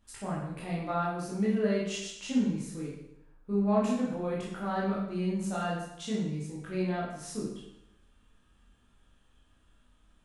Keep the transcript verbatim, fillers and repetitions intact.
One who came by was a middle-aged chimney sweep who wanted a boy to climb up the insides of chimneys and clean out the soot.